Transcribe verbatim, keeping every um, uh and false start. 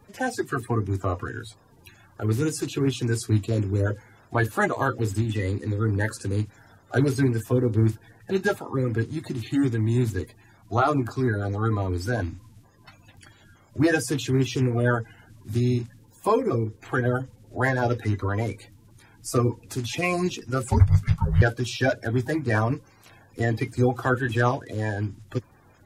Fantastic for photo booth operators. I was in a situation this weekend where my friend Art was DJing in the room next to me. I was doing the photo booth in a different room, but you could hear the music loud and clear in the room I was in. We had a situation where the photo printer ran out of paper and ink. So to change the photo booth paper, we have to shut everything down and take the old cartridge out and put